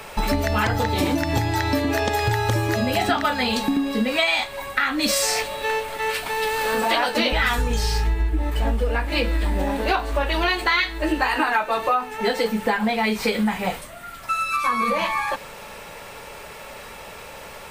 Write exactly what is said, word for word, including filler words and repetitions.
Warkotnya. Jenenge sapa nih? Jenenge Anis. Cek jenenge Anis. Untuk lagi. Yuk, seperti mulai entak. Entak ora apa-apa. Ya sik didangne kae sik enak ya. Sambele